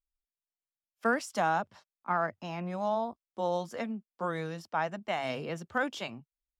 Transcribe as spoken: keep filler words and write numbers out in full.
First up, our annual Bulls and Brews by the Bay is approaching.